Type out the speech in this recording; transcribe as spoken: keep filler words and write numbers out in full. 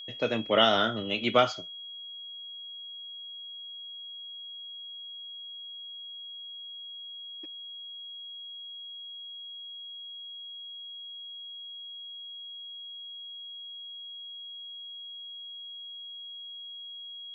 esta temporada, ¿eh? Un equipazo.